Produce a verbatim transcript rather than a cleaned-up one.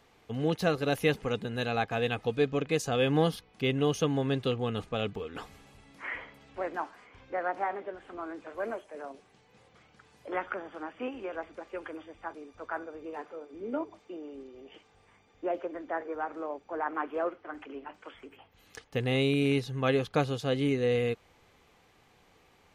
Muchas gracias por atender a la cadena COPE, porque sabemos que no son momentos buenos para el pueblo. Pues no, desgraciadamente no son momentos buenos, pero las cosas son así y es la situación que nos está tocando vivir a todo el mundo y, y hay que intentar llevarlo con la mayor tranquilidad posible. Tenéis varios casos allí de